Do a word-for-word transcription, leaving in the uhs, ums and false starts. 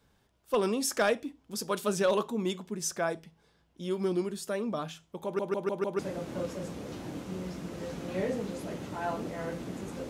Falando em Skype, você pode fazer aula comigo por Skype. E o meu número está aí embaixo. Eu cobro, cobro, cobro, cobro, cobro.